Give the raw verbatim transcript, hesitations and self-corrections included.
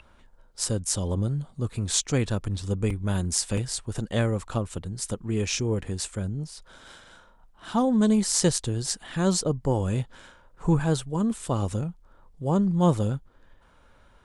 said Solomon, looking straight up into the big man's face with an air of confidence that reassured his friends. "How many sisters has a boy who has one father, one mother,